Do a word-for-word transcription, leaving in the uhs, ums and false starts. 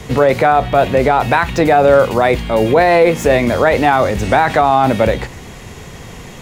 break up, but they got back together right away, saying that right now it's back on, but it